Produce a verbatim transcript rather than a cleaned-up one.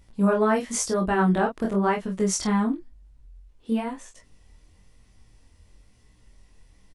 "Your life is still bound up with the life of this town?" he asked.